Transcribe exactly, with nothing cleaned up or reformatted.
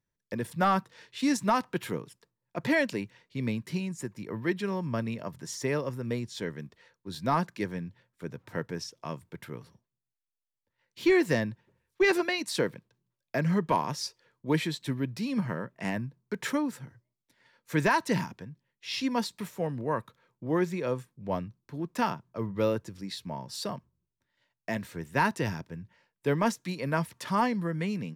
And if not, she is not betrothed. Apparently, he maintains that the original money of the sale of the maidservant was not given for the purpose of betrothal. Here, then, we have a maidservant, and her boss wishes to redeem her and betroth her. For that to happen, she must perform work worthy of one pruta, a relatively small sum. And for that to happen, there must be enough time remaining